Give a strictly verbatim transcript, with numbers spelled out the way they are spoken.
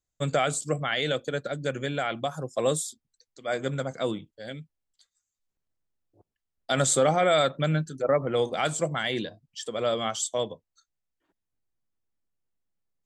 وانت عايز تروح مع عيله وكده تأجر فيلا على البحر وخلاص، تبقى جامده معاك قوي، فاهم؟ انا الصراحه لا اتمنى انت تجربها لو عايز تروح مع عيله، مش تبقى لا مع اصحابك.